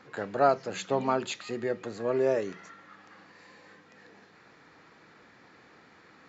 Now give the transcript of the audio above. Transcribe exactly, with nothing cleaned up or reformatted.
Брата, что мальчик себе позволяет?